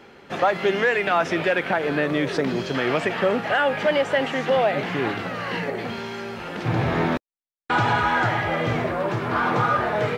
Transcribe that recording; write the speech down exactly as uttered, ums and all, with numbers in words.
They've been really nice in dedicating their new single to me. What's it called? Oh, twentieth Century Boy. Thank you.